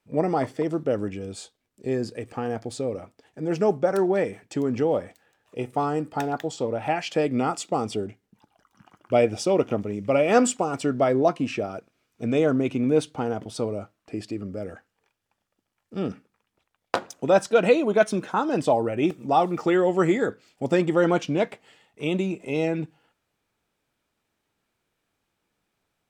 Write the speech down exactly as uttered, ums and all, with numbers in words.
One of my favorite beverages is a pineapple soda, and there's no better way to enjoy a fine pineapple soda. Hashtag not sponsored by the soda company, but I am sponsored by Lucky Shot, and they are making this pineapple soda taste even better. Mm. Well, that's good. Hey, we got some comments already, loud and clear over here. Well, thank you very much, Nick, Andy, and